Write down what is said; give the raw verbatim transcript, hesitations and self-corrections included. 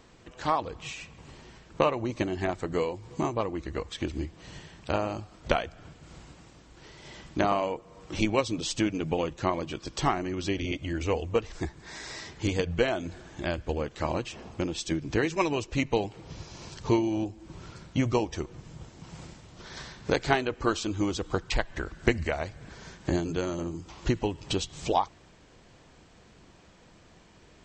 at college about a week and a half ago, well, about a week ago, excuse me, uh, died. Now, he wasn't a student at Beloit College at the time. He was eighty-eight years old, but he had been at Beloit College, been a student there. He's one of those people who you go to. That kind of person who is a protector, big guy, and uh, people just flock